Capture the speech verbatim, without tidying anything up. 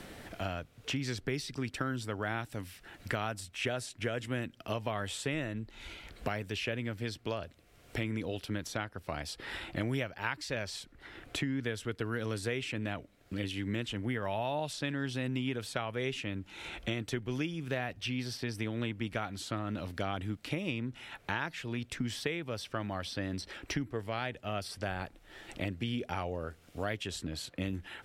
Uh, Jesus basically turns the wrath of God's just judgment of our sin by the shedding of his blood, paying the ultimate sacrifice. And we have access to this with the realization that, as you mentioned, we are all sinners in need of salvation, and to believe that Jesus is the only begotten Son of God who came actually to save us from our sins, to provide us that and be our righteousness. In